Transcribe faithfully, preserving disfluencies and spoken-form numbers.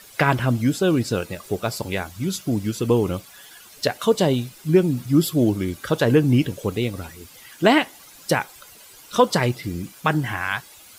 การทำ user research เนี่ยโฟกัสสองอย่าง useful usable เนาะจะเข้าใจเรื่อง useful หรือเข้าใจเรื่องนี้ของคนได้อย่างไรและจะเข้าใจถึงปัญหา